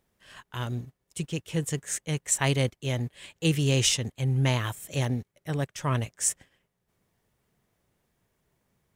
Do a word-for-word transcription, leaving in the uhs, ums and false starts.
um, to get kids ex excited in aviation and math and electronics.